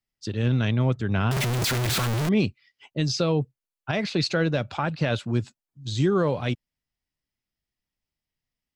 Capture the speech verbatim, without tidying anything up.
it in and I know what they're not. It's really fun for me. And so I actually started that podcast with zero idea